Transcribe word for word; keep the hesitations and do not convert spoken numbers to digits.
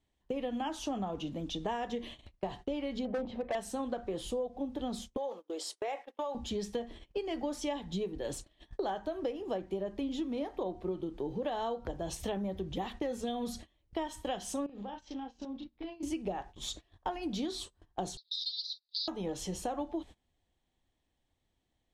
Carteira Nacional de Identidade, carteira de identificação da pessoa com transtorno do espectro autista e negociar dívidas. Lá também vai ter atendimento ao produtor rural, cadastramento de artesãos, castração e vacinação de cães e gatos. Além disso, as pessoas podem acessar o portal